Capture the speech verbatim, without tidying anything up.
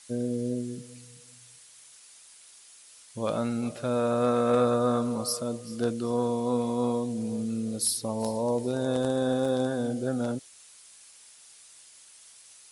وأنت مسدد للصواب بمن